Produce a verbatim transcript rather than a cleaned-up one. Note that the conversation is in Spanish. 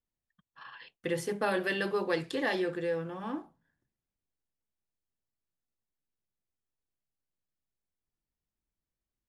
Pero si es para volver loco a cualquiera, yo creo, ¿no?